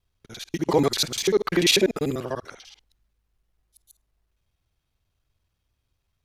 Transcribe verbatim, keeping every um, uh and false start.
i com a excepció creixen en les roques.